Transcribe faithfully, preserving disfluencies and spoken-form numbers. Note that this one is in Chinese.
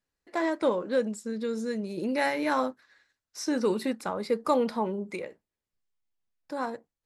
大家都有认知，就是你应该要试图去找一些共通点。对啊，